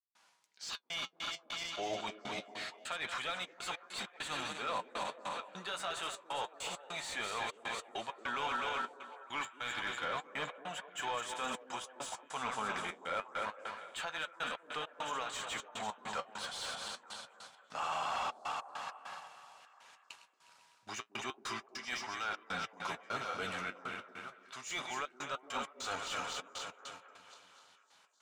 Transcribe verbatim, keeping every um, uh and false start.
차라리 부장님께서 하셨는데요. 혼자서 하셔서 신경이 쓰여요. 모바일로 를 보내드릴까요? 평소에 좋아하시던 스마트폰을 보내드릴까요? 차디라면 어떤 선물을 하실지 궁금합니다. 아, 무조건 둘 중에 골라야 되는 건가요? 메뉴를 둘 중에 골라야 된다는 점